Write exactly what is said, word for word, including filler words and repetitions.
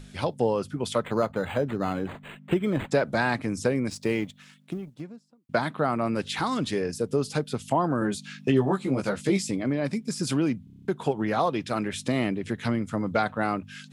helpful as people start to wrap their heads around it, taking a step back and setting the stage. Can you give us some background on the challenges that those types of farmers that you're working with are facing? I mean, I think this is a really difficult reality to understand if you're coming from a background